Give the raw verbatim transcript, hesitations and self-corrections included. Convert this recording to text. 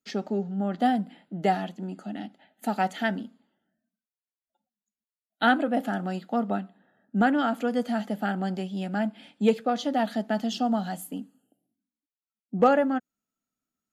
شکوه مردن درد می کند. فقط همین. امر بفرمایید قربان. من و افراد تحت فرماندهی من یک پارچه در خدمت شما هستیم. بارمان